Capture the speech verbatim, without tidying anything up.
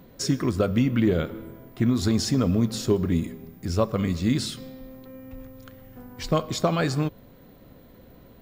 Versículos da Bíblia que nos ensina muito sobre exatamente isso, está, está mais no